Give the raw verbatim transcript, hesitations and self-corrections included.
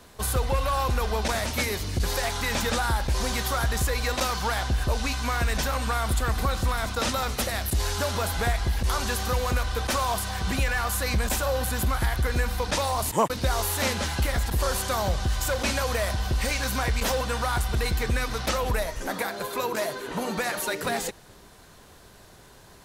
So we'll all know what whack is. The fact is you lied when you tried to say you love rap. A weak mind and dumb rhymes turn punchlines to love taps. Don't bust back, I'm just throwing up the cross. Being out saving souls is my acronym for boss. Without sin, cast the first stone, so we know that. Haters might be holding rocks, but they could never throw that. I got the flow that, boom baps like classic.